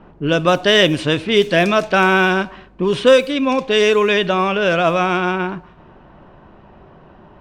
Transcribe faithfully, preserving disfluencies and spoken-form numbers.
Le baptême se fit un matin, tous ceux qui montaient roulaient dans le ravin.